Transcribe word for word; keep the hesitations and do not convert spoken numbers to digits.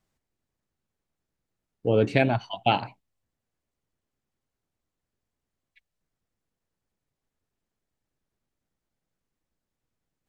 我的天呐，好大！